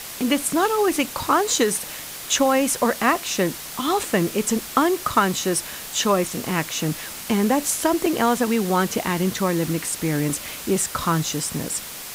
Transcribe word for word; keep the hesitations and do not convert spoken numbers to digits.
And it's not always a conscious choice or action. Often it's an unconscious choice and action. And that's something else that we want to add into our living experience is consciousness.